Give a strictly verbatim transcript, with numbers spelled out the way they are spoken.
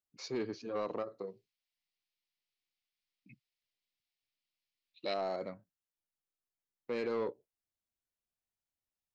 Sí, sí, lleva rato. Claro. Pero